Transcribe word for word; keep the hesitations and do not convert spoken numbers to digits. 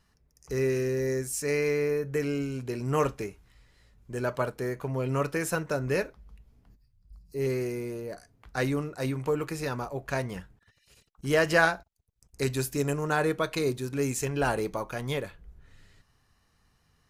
Es eh, del, del norte, de la parte como el norte de Santander. eh, hay un, hay un pueblo que se llama Ocaña. Y allá ellos tienen una arepa que ellos le dicen la arepa ocañera.